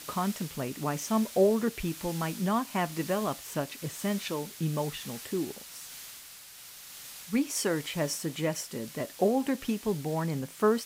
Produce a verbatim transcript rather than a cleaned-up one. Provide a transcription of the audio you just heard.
contemplate why some older people might not have developed such essential emotional tools. Research has suggested that older people born in the first